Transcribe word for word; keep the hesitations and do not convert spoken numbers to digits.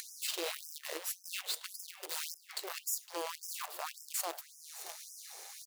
to explore